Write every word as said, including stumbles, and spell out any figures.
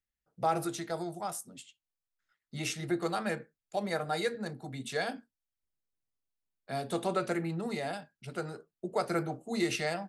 bardzo ciekawą własność. Jeśli wykonamy pomiar na jednym kubicie, to to determinuje, że ten układ redukuje się